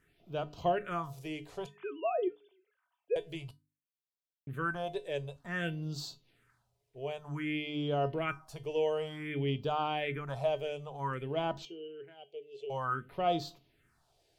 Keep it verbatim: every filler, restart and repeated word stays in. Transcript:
that part of the Christian life that begins converted and ends when we are brought to glory, we die, go to heaven, or the rapture happens, or Christ